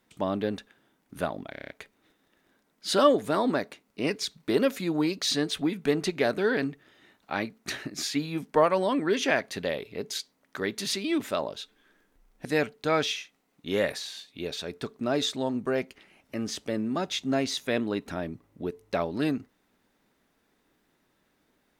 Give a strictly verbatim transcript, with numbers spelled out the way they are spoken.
correspondent, Valmek. So, Valmek, it's been a few weeks since we've been together, and I see you've brought along Rizak today. It's great to see you, fellas. There, Tosh. Yes, yes, I took nice long break and spend much nice family time with Daolin.